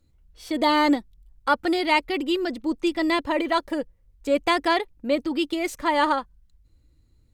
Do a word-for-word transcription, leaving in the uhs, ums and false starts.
शदैन। अपने रैकट गी मजबूती कन्नै फड़ी रक्ख। चेतै कर में तुगी केह् सखाया हा।